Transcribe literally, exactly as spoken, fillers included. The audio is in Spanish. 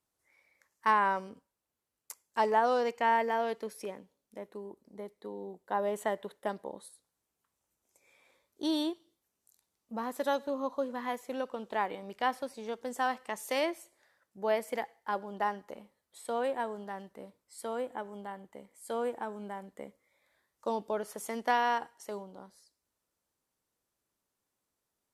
um, al lado de cada lado de tu sien, de tu, de tu cabeza, de tus temples. Y vas a cerrar tus ojos y vas a decir lo contrario. En mi caso, si yo pensaba escasez, voy a decir abundante. Soy abundante, soy abundante, soy abundante. Como por sesenta segundos.